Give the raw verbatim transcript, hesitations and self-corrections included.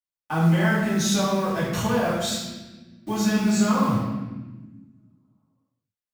American solar eclipse was in the zone.